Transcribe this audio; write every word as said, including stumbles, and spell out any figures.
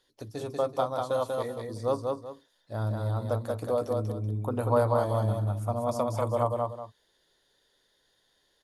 تكتشف بقى انت عندك شغف في ايه بالظبط. يعني عندك اكيد وقت لكل هواية معينة. فانا مثلا بحب العب